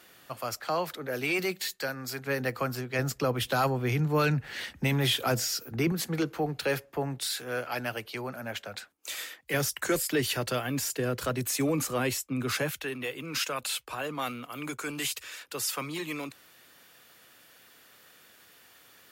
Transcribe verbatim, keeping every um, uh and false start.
noch was kauft und erledigt, dann sind wir in der Konsequenz, glaube ich, da, wo wir hinwollen, nämlich als Lebensmittelpunkt, Treffpunkt einer Region, einer Stadt. Erst kürzlich hatte eines der traditionsreichsten Geschäfte in der Innenstadt, Pallmann, angekündigt, dass Familien und